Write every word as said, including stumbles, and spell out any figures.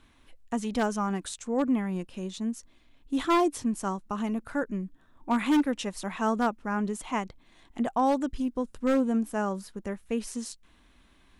As he does on extraordinary occasions, he hides himself behind a curtain, or handkerchiefs are held up round his head, and all the people throw themselves with their faces